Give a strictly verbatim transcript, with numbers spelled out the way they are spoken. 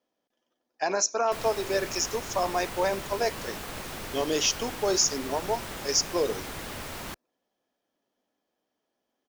En Esperanto li verkis du famaj poem-kolektoj, nome Ŝtupoj sen nomo kaj Esploroj.